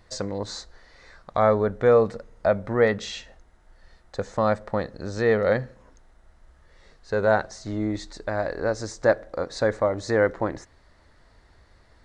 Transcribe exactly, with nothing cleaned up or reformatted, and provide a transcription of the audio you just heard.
decimals, I would build a bridge to five point zero. So that's used, uh, that's a step so far of zero point